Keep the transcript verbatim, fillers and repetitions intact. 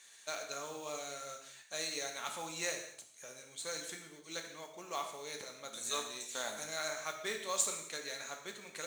لا ده هو اي يعني عفويات، يعني المسلسل الفيلم بيقول لك ان هو كله عفويات عامه. بالظبط يعني فعلا. انا حبيته اصلا من يعني حبيته من كلام